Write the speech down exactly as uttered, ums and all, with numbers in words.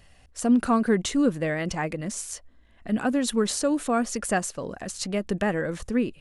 Some conquered two of their antagonists, and others were so far successful as to get the better of three.